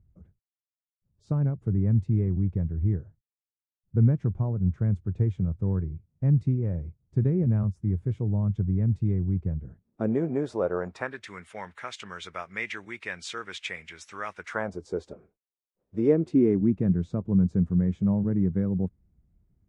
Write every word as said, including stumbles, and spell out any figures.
Sign up for the M T A Weekender here. The Metropolitan Transportation Authority, M T A, today announced the official launch of the M T A Weekender, a new newsletter intended to inform customers about major weekend service changes throughout the transit system. The M T A Weekender supplements information already available